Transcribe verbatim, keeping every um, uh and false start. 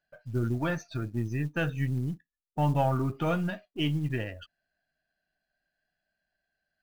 de l'ouest des États-Unis pendant l'automne et l'hiver.